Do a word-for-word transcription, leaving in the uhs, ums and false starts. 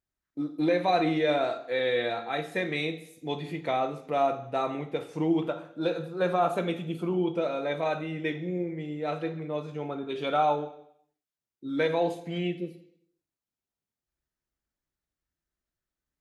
Levaria é, as sementes modificadas para dar muita fruta, le- levar a semente de fruta, levar de legume, as leguminosas de uma maneira geral, levar os pintos.